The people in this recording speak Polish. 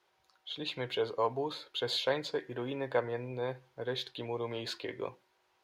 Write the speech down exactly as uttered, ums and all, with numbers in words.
"Szliśmy przez obóz, przez szańce i ruiny kamienne, resztki muru miejskiego."